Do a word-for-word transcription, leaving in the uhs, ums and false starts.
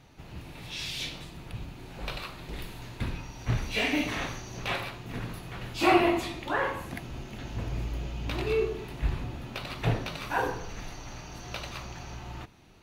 Janet! Janet! What? What are you... Oh.